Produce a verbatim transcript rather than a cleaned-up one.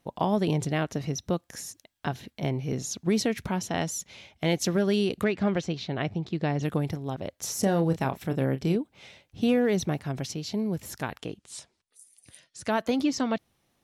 all the ins and outs of his books of and his research process. And it's a really great conversation. I think you guys are going to love it. So without further ado, here is my conversation with Scott Gates. Scott, thank you so much